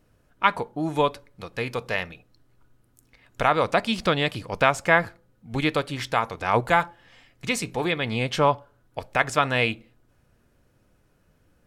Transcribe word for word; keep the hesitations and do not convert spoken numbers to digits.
Ako úvod do tejto témy. Práve o takýchto nejakých otázkach bude totiž táto dávka, kde si povieme niečo o tzv.